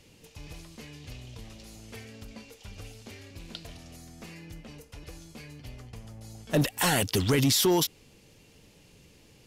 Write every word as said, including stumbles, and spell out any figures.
And add the ready sauce